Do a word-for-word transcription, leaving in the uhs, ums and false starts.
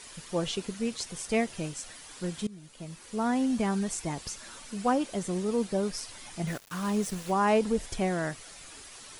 Before she could reach the staircase, Virginia came flying down the steps, white as a little ghost, and her eyes wide with terror.